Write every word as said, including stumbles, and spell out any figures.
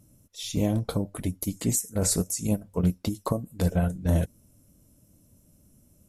Ŝi ankaŭ kritikis la socian politikon de la lernejo.